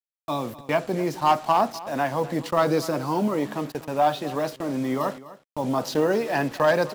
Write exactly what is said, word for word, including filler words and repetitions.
of Japanese hot pots, and I hope you try this at home or you come to Tadashi's restaurant in New York called Matsuri and try it at